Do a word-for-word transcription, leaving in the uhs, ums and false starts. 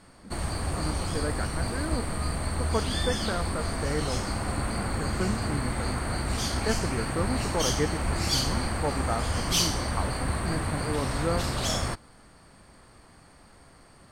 Og så sætter i gang med at øve. Så får de seks af os, der er tilbage lov til at synge en efter en. Efter vi har sunget, så går der igen et par timer, hvor vi bare skal ud og pause, mens man øver videre.